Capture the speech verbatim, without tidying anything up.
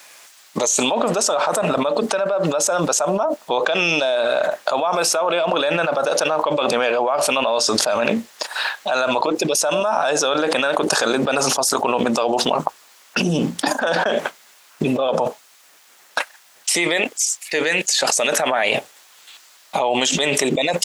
بس الموقف ده صراحة لما كنت انا بقى مثلا بسمع، هو كان هو عمل الساعة ولي امر لان انا بدأت ان انا اكبر دماغي وعارف ان انا قاصد، فاهماني؟ انا لما كنت بسمع عايز اقول لك ان انا كنت خليت بنات الفصل كلهم يتضربوا في مرة. يتضربوا. في بنت في بنت شخصنتها معايا، او مش بنت، البنات